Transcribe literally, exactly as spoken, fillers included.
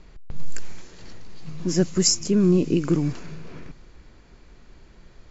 запусти мне игру